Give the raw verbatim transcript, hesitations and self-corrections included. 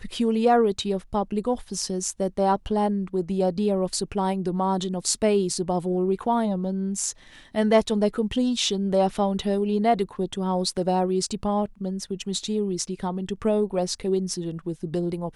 peculiarity of public offices that they are planned with the idea of supplying the margin of space above all requirements, and that on their completion they are found wholly inadequate to house the various departments which mysteriously come into progress coincident with the building of